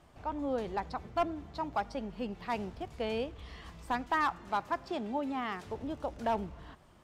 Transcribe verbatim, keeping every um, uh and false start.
Con người là trọng tâm trong quá trình hình thành, thiết kế, sáng tạo và phát triển ngôi nhà cũng như cộng đồng.